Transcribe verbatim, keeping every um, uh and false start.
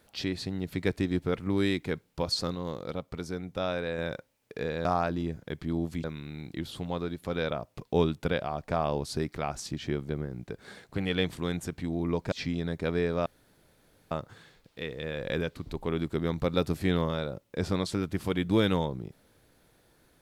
significativi per lui che possano rappresentare eh, ali e più vi- um, il suo modo di fare rap, oltre a Chaos e i classici ovviamente, quindi le influenze più locali che aveva, e, ed è tutto quello di cui abbiamo parlato finora, e sono saltati fuori due nomi